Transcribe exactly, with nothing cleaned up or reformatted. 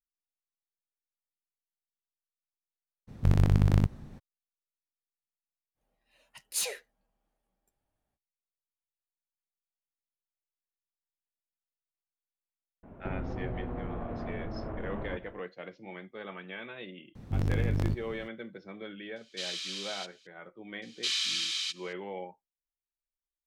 Así es, mi estimado, así es. Creo que hay que aprovechar ese momento de la mañana y hacer ejercicio, obviamente empezando el día, te ayuda a despejar tu mente y luego